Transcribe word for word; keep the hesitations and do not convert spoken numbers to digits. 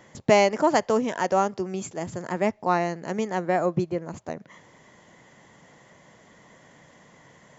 spend because I told him I don't want to miss lesson. I very 乖 one I mean I'm very obedient last time